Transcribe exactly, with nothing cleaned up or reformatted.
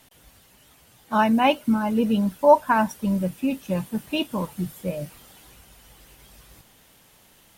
I make my living forecasting the future for people, he said.